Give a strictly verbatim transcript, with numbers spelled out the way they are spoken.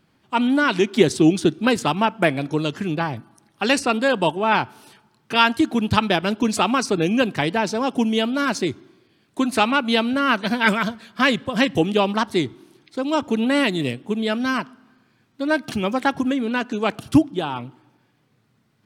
อำนาจหรือเกียรติสูงสุดไม่สามารถแบ่งกันคนละครึ่งได้อเล็กซานเดอร์บอกว่าการที่คุณทำแบบนั้นคุณสามารถเสนอเงื่อนไขได้แสดงว่าคุณมีอำนาจสิคุณสามารถมีอำนาจให้ให้ผมยอมรับสิแสดงว่าคุณแน่อยู่เนี่ยคุณมีอำนาจดังนั้นหมายว่าถ้าคุณไม่มีอำนาจคือว่าทุกอย่าง